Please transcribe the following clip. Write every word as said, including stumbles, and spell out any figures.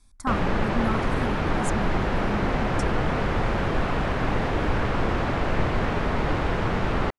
Tom would not hear his mother